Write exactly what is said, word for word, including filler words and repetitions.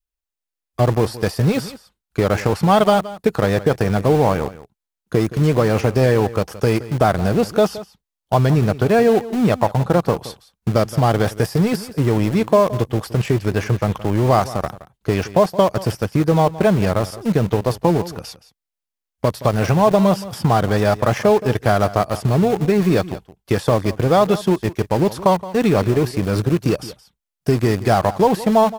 Ar bus tęsinys? Kai rašiau Smarvę, tikrai apie tai negalvojau. Kai knygoje žadėjau, kad tai dar ne viskas, omeny neturėjau nieko konkretaus. Bet Smarvės tęsinys jau įvyko du tūkstančiai dvidešimt penktųjų vasarą, kai iš posto atsistatydino premjeras Gintautas Paluckas. Pats to nežinodamas, Smarvėje aprašiau ir keletą asmenų bei vietų, tiesiogiai privedusių iki Palucko ir jo vyriausybės griūties. Taigi gero klausymo